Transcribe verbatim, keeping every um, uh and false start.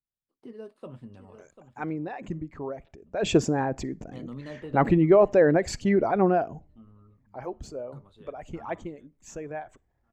I mean, that can be corrected. That's just an attitude thing. Now, can you go out there and execute? I don't know. I hope so, but I can't. I can't say that for